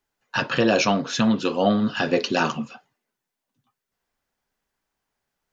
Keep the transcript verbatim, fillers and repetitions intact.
Après la jonction du Rhône avec l'Arve.